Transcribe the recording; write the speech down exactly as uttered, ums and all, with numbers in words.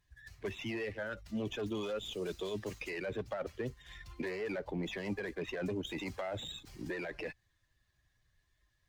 pues sí deja muchas dudas, sobre todo porque él hace parte de la Comisión Intereclesial de Justicia y Paz, de la que